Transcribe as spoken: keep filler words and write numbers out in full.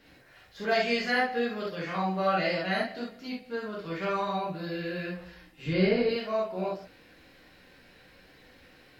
Soulagez un peu votre jambe en l'air, un tout petit peu votre jambe. J'ai rencontré